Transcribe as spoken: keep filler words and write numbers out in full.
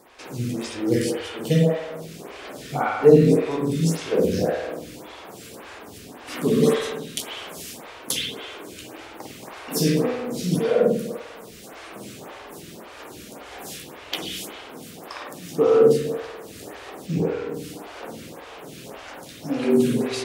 Okay? Ah, then you put this together. Good. Take it here. Good. Here. And you do this.